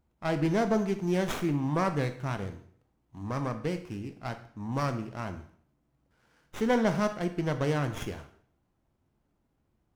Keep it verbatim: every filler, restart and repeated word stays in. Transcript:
ay binabanggit niya si Mother Karen, Mama Becky at Mommy Ann. Silang lahat ay pinabayaan siya.